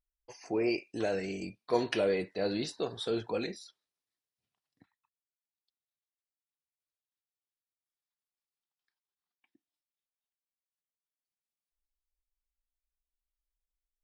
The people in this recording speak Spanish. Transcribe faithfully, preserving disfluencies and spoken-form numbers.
fue la de Cónclave. ¿Te has visto? ¿Sabes cuál es?